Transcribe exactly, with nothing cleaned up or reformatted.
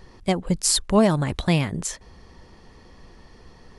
that would spoil my plans.